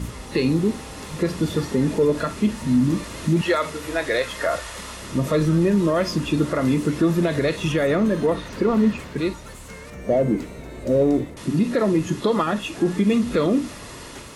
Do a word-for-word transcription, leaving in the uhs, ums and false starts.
entendo o que as pessoas têm em colocar pepino no diabo do vinagrete, cara. Não faz o menor sentido pra mim, porque o vinagrete já é um negócio extremamente fresco, sabe? É o, literalmente o tomate, o pimentão